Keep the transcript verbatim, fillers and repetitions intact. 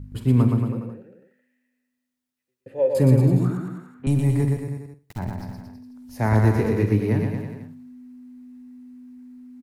Ist niemand aus dem Buch Ewige Zeit, Saadet Ebediyya,